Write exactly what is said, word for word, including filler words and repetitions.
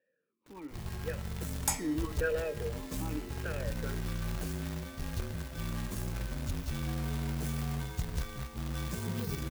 布吕尼亚是孟加拉国阿里萨尔州。